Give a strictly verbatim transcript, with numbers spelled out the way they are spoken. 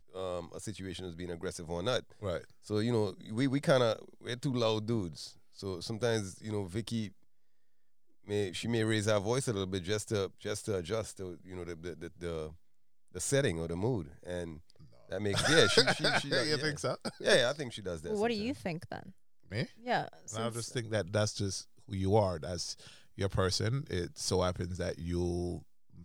um, a situation was being aggressive or not. Right. So, you know, we, we kind of, we're two loud dudes. So sometimes, you know, Vicky, may she may raise her voice a little bit just to just to adjust to, you know, the the the, the, the setting or the mood. And no. that makes, yeah, she, she, she does, You yeah. think so? Yeah, yeah, I think she does that. Well, what do you think then? Me? Yeah. I just think that that's just who you are. That's your person. It so happens that you